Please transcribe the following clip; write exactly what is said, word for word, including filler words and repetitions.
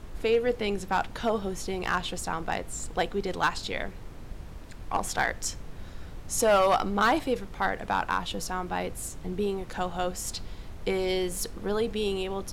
Favorite things about co-hosting Astra Soundbites like we did last year. I'll start. So my favorite part about Astra Soundbites and being a co-host is really being able to